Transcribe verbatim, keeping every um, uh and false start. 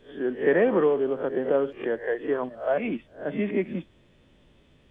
el cerebro de los atentados que acaecieron en París. Así es que existe